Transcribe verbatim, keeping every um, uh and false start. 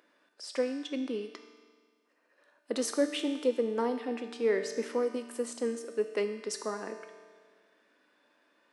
Strange indeed. A description given nine hundred years before the existence of the thing described.